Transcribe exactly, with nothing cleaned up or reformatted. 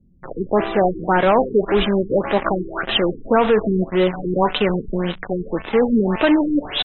i podczas baroku, później w epokach przejściowych między barokiem i klasycyzmem, ponieważ